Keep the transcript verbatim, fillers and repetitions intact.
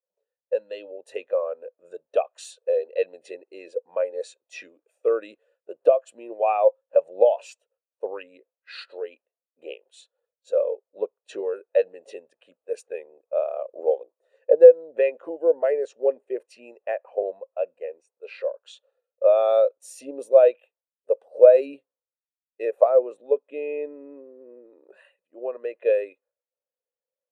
and they will take on the Ducks, and Edmonton is minus two thirty. The Ducks, meanwhile, have lost three straight games. So look toward Edmonton to keep this thing uh, rolling. And then Vancouver, minus one fifteen at home against the Sharks. Uh, seems like the play, if I was looking, you want to make a